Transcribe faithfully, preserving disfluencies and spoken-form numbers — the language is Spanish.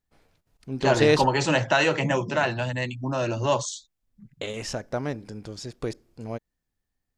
Claro, y es Entonces, como que es un estadio que es neutral, no es de ninguno de los dos. exactamente, entonces pues no